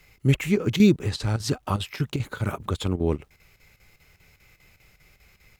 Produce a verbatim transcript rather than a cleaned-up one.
مےٚ چُھ یہ عجیب احساس ز از چُھ کینٛہہ خراب گژھن وول۔